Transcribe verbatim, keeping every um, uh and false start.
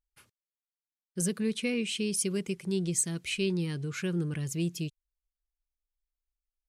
Заключающиеся в этой книге сообщения о душевном развитии